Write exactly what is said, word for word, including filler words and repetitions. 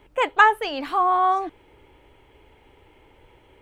เกล็ดปลาสีทอง